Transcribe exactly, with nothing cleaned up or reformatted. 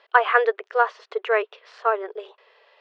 I handed the glasses to Drake, silently.